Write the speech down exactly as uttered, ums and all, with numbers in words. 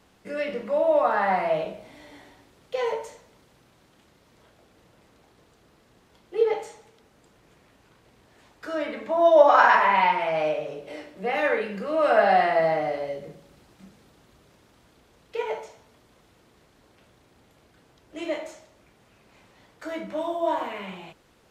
Good boy. Get it. Leave it. Good boy. Very good. Get it. Leave it. Good boy.